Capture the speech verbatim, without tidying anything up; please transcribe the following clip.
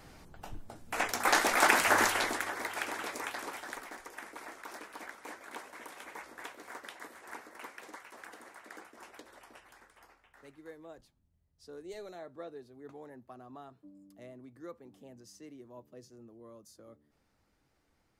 Thank you very much. So Diego and I are brothers, and we were born in Panama, and we grew up in Kansas City, of all places in the world. So